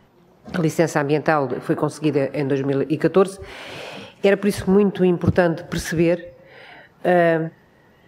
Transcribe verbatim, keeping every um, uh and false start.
A licença ambiental foi conseguida em dois mil e catorze. Era por isso muito importante perceber uh,